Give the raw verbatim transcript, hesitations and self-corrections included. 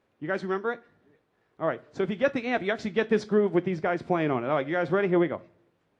You guys remember it? All right, so if you get the amp, you actually get this groove with these guys playing on it. All right, you guys ready? Here we go.